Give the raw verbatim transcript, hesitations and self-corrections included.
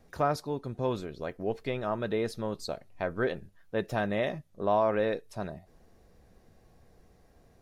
Classical composers like Wolfgang Amadeus Mozart have written "Litanie, lauretanie".